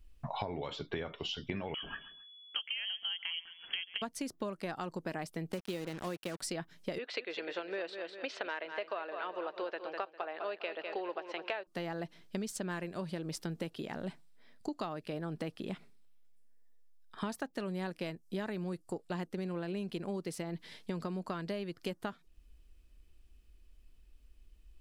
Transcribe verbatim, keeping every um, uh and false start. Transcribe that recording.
haluaisitte jatkossakin olla. Ovat siis polkea alkuperäisten tekijöiden oikeuksia, ja yksi kysymys on myös, missä määrin tekoälyn avulla tuotetun kappaleen oikeudet kuuluvat sen käyttäjälle ja missä määrin ohjelmiston tekijälle. Kuka oikein on tekijä? Haastattelun jälkeen Jari Muikku lähetti minulle linkin uutiseen, jonka mukaan David Guetta